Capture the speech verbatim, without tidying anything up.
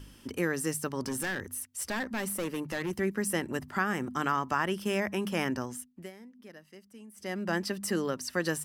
Irresistible desserts. Start by saving thirty-three percent with Prime on all body care and candles. Then get a fifteen stem bunch of tulips for just